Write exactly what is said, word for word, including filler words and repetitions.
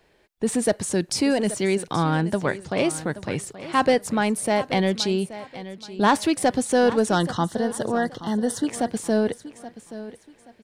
This is episode two in a series on the workplace, workplace habits, mindset, energy. Last week's episode was on confidence at work, and this week's episode